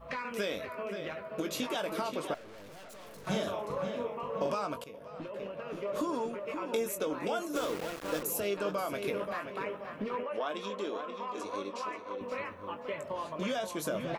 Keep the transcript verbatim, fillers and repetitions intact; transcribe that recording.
thing, which he got accomplished by him, Obamacare. Who is the one vote that saved Obamacare? Why did he do it? Because he hated truth. You ask yourself,